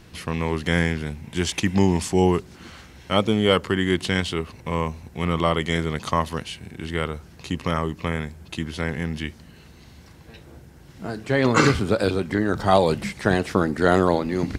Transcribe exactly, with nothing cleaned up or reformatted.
from those games and just keep moving forward. And I think we got a pretty good chance of uh, winning a lot of games in the conference. You just got to keep playing how we playing and keep the same energy. Uh, Jalen, just as a, as a junior college transfer in general, and you in